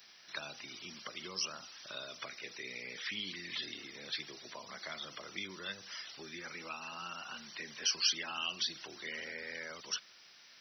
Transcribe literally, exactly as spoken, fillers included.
imperiosa eh, perquè té fills i necessita ocupar una casa per viure, podria arribar a ententes socials i poder pues,